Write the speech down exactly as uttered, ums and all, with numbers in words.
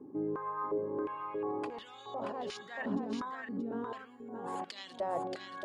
که راهش در معروف گردد.